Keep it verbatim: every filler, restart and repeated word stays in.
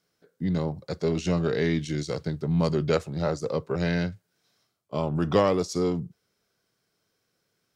you know, at those younger ages, I think the mother definitely has the upper hand, um, regardless of